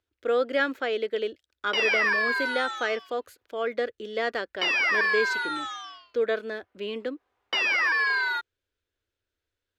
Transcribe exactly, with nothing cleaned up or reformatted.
programme ഫയലുകളിൽ അവരുടെ Mozilla Firefox folder ഇല്ലാതാക്കാൻ നിർദ്ദേശിക്കുന്നു, തുടർന്ന് വീണ്ടും